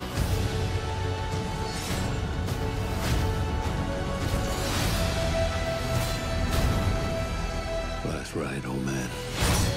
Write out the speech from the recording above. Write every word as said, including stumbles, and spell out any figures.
That's right, old man.